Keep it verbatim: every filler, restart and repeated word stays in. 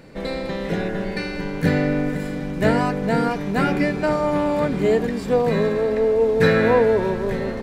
Knock, knock, knocking on heaven's door.